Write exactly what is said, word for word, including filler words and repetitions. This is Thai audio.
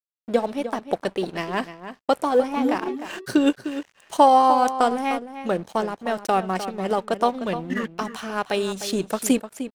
ยอมให้ตัดปกตินะเพราะตอนแรกอะคือพอตอนแรกเหมือนพอรับแมวจรมาใช่ไหมเราก็ต้องเหมือนเอาพาไปฉีดวัคซีน